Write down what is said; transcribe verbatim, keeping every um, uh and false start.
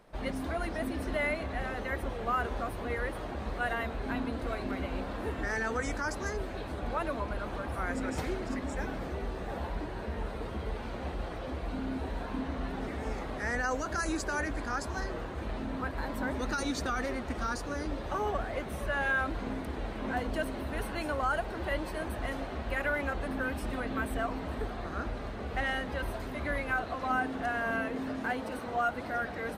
It's really busy today. Uh, there's a lot of cosplayers, but I'm I'm enjoying my day. And uh, what are you cosplaying? Wonder Woman, of course. Alright, let's go see. Let's check this out. And uh, what got you started to cosplay? What? I'm sorry? What got you started into cosplaying? Oh, it's um, uh, just visiting a lot of conventions and gathering up the courage to do it myself. Uh-huh. And just figuring out a lot. Uh, I just love the characters.